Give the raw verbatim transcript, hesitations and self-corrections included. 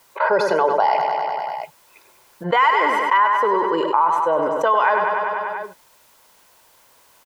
personal way. That is absolutely awesome. So I